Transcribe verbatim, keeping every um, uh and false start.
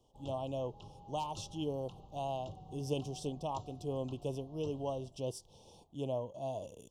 You know, I know last year uh, it was interesting talking to him because it really was just, you know, uh,